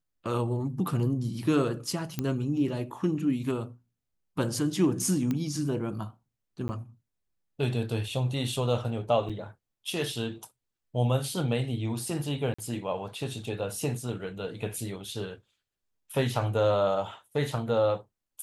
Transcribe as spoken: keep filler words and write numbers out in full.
呃，我们不可能以一个家庭的名义来困住一个本身就有自由意志的人嘛，对吗？对对对，兄弟说的很有道理啊，确实，我们是没理由限制一个人自由啊。我确实觉得限制人的一个自由是非常的、非常的